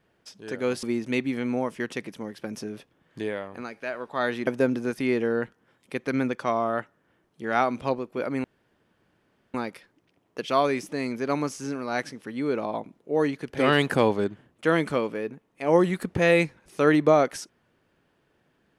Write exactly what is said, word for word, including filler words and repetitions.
yeah. to go to movies, maybe even more if your ticket's more expensive. Yeah. And, like, that requires you to have them to the theater, get them in the car, you're out in public with, I mean, like, there's all these things. It almost isn't relaxing for you at all. Or you could pay. During COVID. During COVID. Or you could pay thirty bucks